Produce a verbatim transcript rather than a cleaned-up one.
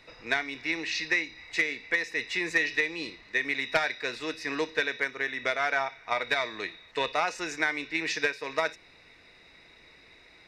Ne amintim și de cei peste cincizeci de mii de militari căzuți în luptele pentru eliberarea Ardealului. Tot astăzi ne amintim și de soldați